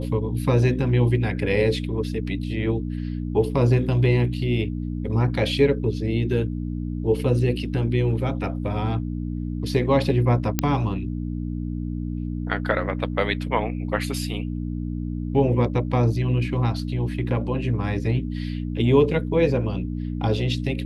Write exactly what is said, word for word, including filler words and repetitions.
Vou fazer também o vinagrete que você pediu. Vou fazer também aqui macaxeira cozida. Vou fazer aqui também um vatapá. Você gosta de vatapá, mano? Ah, cara, vatapá é muito bom. Gosto sim. Bom, um vatapazinho no churrasquinho fica bom demais, hein? E outra coisa, mano, a gente tem que